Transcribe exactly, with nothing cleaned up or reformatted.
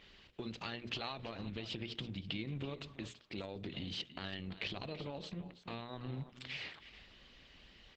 uns allen klar war, in welche Richtung die gehen wird, ist, glaube ich, allen klar da draußen. Ähm,